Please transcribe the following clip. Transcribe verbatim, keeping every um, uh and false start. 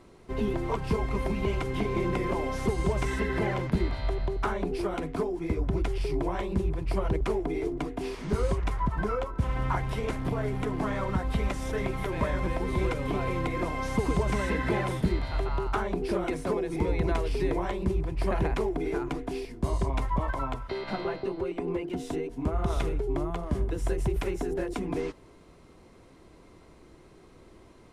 Eat or joke if we ain't getting it on. So what's it gonna be? I ain't tryna go there with you. I ain't even tryna go there with you. No, no, I can't play around. I can't stay around if we ain't getting it on. So what's it gonna be? I ain't tryna go there with you. I ain't even tryna go there with you. Uh-uh, uh-uh. I like the way you make it shake, mom. Shake, mom. The sexy faces that you make.